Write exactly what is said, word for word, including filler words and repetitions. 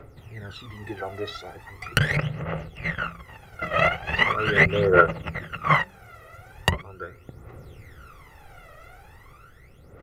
You know, see if you can get it on this side. Oh, yeah, there.